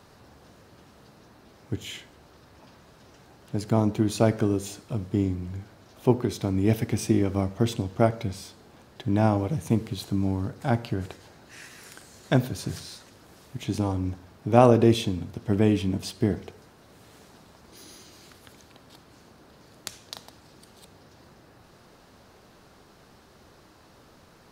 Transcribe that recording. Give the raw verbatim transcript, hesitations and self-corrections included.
which has gone through cycles of being focused on the efficacy of our personal practice, to now what I think is the more accurate emphasis, which is on validation of the pervasion of spirit.